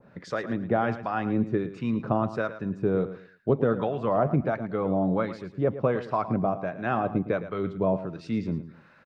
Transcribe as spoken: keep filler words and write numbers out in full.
excitement, guys buying into the team concept, into what their goals are, I think that can go a long way. So if you have players talking about that now, I think that bodes well for the season.